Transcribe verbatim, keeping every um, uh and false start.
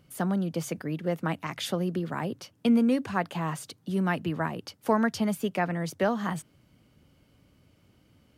someone you disagreed with might actually be right? In the new podcast, You Might Be Right, former Tennessee Governors Bill Haslam